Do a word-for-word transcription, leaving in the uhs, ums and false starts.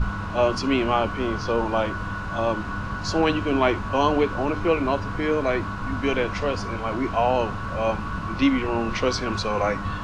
uh, to me, in my opinion. So like um, someone you can like bond with on the field and off the field, like you build that trust, and like we all um, in D B room trust him. So like